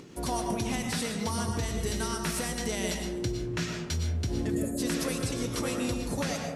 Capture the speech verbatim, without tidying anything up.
Comprehension, mind bending, I'm sending. Just straight to your cranium quick.